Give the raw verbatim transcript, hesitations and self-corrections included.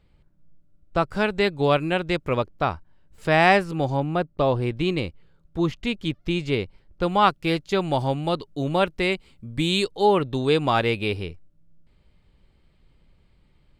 तखर दे governor दे प्रवक्ता फैज़ मोहम्मद तौहीदी ने पुश्टी कीती जे धमाके च मोहम्मद उमर ते बीह् होर दुए मारे गे हे।